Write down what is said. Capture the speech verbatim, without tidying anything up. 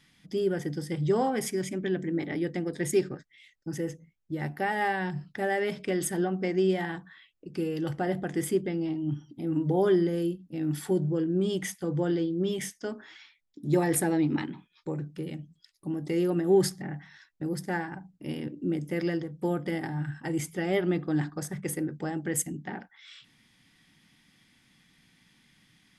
Entonces yo he sido siempre la primera, yo tengo tres hijos, entonces ya cada, cada vez que el salón pedía que los padres participen en, en vóley, en fútbol mixto, vóley mixto, yo alzaba mi mano, porque como te digo, me gusta, me gusta eh, meterle al deporte, a, a distraerme con las cosas que se me puedan presentar.